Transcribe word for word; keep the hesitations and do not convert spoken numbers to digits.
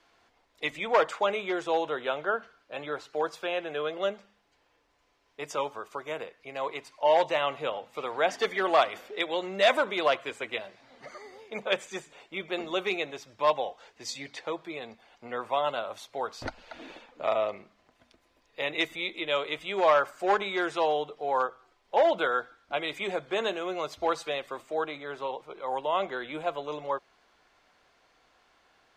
If you are twenty years old or younger and you're a sports fan in New England, it's over. Forget it. You know, it's all downhill for the rest of your life. It will never be like this again. You know, it's just, you've been living in this bubble, this utopian nirvana of sports. Um, and if you, you know, if you are forty years old or older, I mean, if you have been a New England sports fan for forty years old or longer, you have a little more